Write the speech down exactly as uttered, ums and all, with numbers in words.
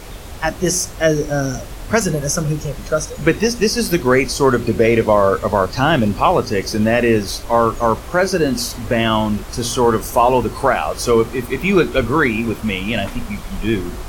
at this as uh, president as someone who can't be trusted. But this this is the great sort of debate of our of our time in politics, and that is, are are presidents bound to sort of follow the crowd? So if, if you agree with me, and I think you, you do,